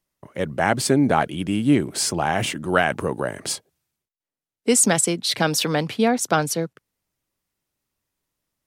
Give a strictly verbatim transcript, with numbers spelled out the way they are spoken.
at babson.edu slash grad programs. This message comes from N P R sponsor